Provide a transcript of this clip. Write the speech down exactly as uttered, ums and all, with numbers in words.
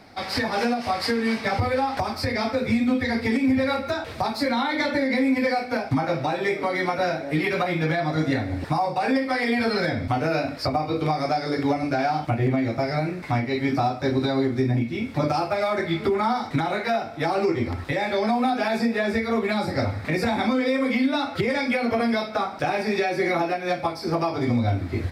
පක්ෂේ හදලා පක්ෂ වෙනුවෙන් කැප වෙලා පක්ෂේ ගත දීන්දුත් එක කෙලින් හිටගත්ත පක්ෂේ නායකත් එක කෙලින් හිටගත්ත මට බල්ලෙක් වගේ මට එළියට බහින්න බෑ මට තියන්න මම බල්ලෙක් වගේ එළියට දැන් මට සභාපතිතුමා කතා කරලා කිව්වනම් දයා මට එහෙමයි කතා කරන්නේ මම එකේ තාත්තයි පුතා වගේ දෙන්න හිටි මම තාත්තා ගාවට කිට්ටු වුණා නරක යාළුවෝ ටික එයාට ඕන වුණා ජයසිංහ ජයසේකරව විනාශ කරා ඒ නිසා හැම වෙලේම ගිහිල්ලා කේලම් කියන පටන් ගත්තා ජයසිංහ ජයසේකර හදන්නේ දැන් පක්ෂ සභාපතිකම ගන්න කියලා